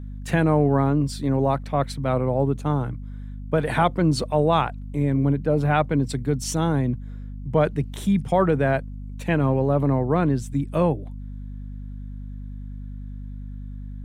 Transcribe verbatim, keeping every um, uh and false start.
ten oh runs. You know, Locke talks about it all the time. But it happens a lot. And when it does happen, it's a good sign. But the key part of that ten oh, eleven oh run is the O.